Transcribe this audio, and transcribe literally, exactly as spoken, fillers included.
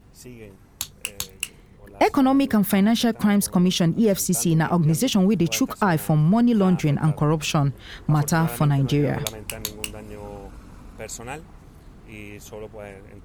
Economic and Financial Crimes Commission (E F C C) na organization where they chook eye for money laundering and corruption matter for Nigeria.